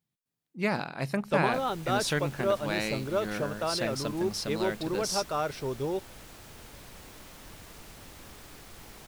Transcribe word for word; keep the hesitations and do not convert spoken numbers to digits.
Yeah, I think that તમારા in a certain kind અંદાજપત્ર of અને way, સંગ્રહ you're ક્ષમતાને saying something અનુરૂપ એવો similar to this. પુરવઠાકાર શોધો